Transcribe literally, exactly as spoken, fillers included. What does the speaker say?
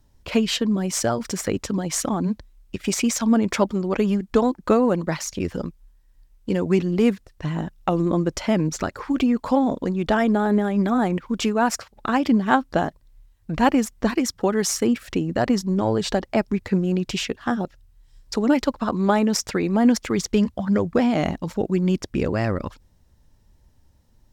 occasion myself to say to my son, if you see someone in trouble in the water, you don't go and rescue them. You know, we lived there on, on the Thames. Like, who do you call when you die nine nine nine? Who do you ask for? I didn't have that. That is that is porter safety. That is knowledge that every community should have. So when I talk about minus three, minus three is being unaware of what we need to be aware of.